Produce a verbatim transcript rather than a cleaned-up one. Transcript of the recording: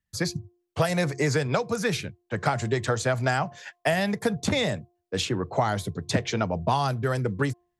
Plaintiff is in no position to contradict herself now and contend that she requires the protection of a bond during the brief